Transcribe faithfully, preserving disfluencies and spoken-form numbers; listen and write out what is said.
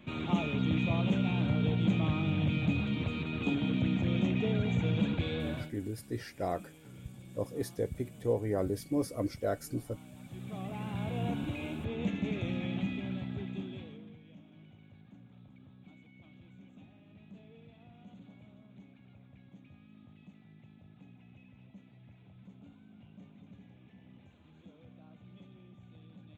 Stilistisch stark, doch ist der Piktorialismus am stärksten vertreten.